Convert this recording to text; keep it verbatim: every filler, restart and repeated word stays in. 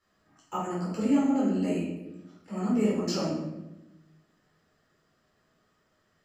அவனுக்கு புரியாமலும் இல்லை ரணபீர் குற்றம்.